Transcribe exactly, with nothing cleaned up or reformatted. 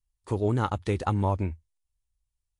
Corona-Update am Morgen.